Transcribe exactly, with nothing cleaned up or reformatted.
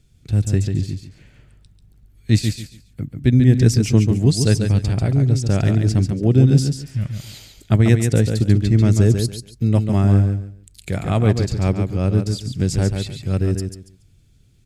Tatsächlich. Ich, ich bin mir dessen schon bewusst seit ein paar Tagen, dass da einiges am Brodeln ist. Ja. Aber jetzt, da ich zu dem Thema selbst nochmal gearbeitet habe, gerade, weshalb ich gerade jetzt